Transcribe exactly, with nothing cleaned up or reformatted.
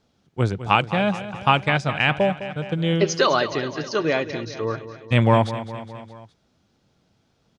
Was it podcast? Podcast, podcast on Apple? Is that the new? It's still iTunes. It's still the iTunes store. And we're also.